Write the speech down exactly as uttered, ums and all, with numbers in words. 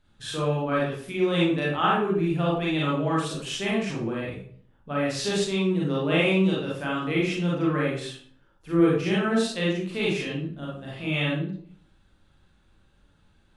So by the feeling that I would be helping in a more substantial way by assisting in the laying of the foundation of the race through a generous education of the hand